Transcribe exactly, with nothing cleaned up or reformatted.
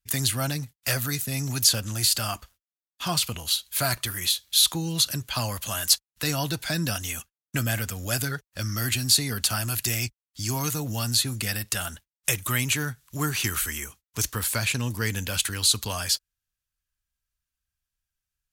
things running, everything would suddenly stop. Hospitals, factories, schools, and power plants, they all depend on you. No matter the weather, emergency, or time of day, you're the ones who get it done. At Grainger, we're here for you with professional-grade industrial supplies.